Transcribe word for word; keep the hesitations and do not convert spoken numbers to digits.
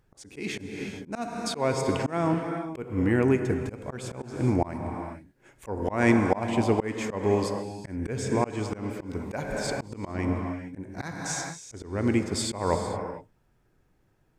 intoxication, not so as to drown, but merely to dip ourselves in wine. For wine washes away troubles, and this lodges them from the depths of the mind, and acts as a remedy to sorrow.